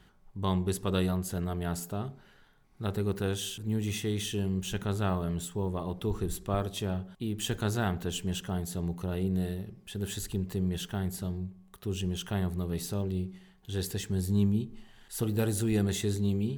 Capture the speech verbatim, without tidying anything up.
bomby spadające na miasta. Dlatego też w dniu dzisiejszym przekazałem słowa otuchy, wsparcia i przekazałem też mieszkańcom Ukrainy, przede wszystkim tym mieszkańcom, którzy mieszkają w Nowej Soli, że jesteśmy z nimi, solidaryzujemy się z nimi